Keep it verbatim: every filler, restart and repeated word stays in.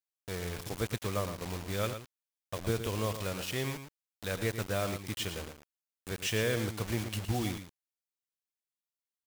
חובקת עולם במונדיאל, הרבה יותר נוח לאנשים להביע את הדעה האמיתית שלהם. וכשהם מקבלים גיבוי